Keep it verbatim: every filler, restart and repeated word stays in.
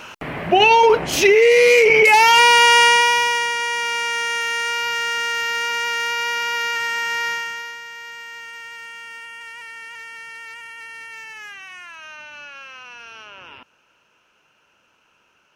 Bom dia!